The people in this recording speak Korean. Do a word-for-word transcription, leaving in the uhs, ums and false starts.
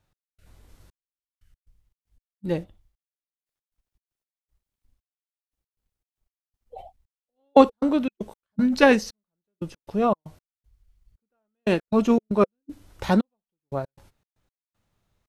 네. 어 당근도 좋고 감자 있으면 감자도 좋고요. 네. 더 좋은 건 단호박도 좋아요.